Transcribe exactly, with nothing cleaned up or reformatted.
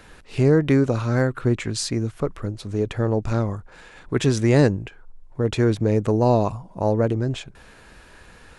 Here do the higher creatures see the footprints of the eternal power, which is the end, whereto is made the law already mentioned.